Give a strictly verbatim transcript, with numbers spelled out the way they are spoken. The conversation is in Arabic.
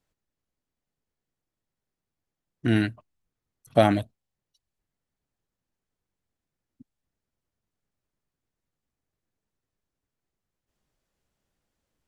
امم فاهمك.